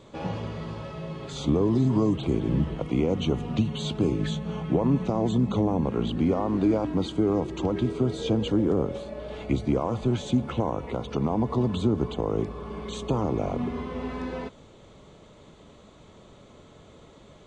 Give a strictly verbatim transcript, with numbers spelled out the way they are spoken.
Slowly rotating at the edge of deep space, one thousand kilometers beyond the atmosphere of twenty-first century Earth, is the Arthur C. Clarke Astronomical Observatory, Starlab.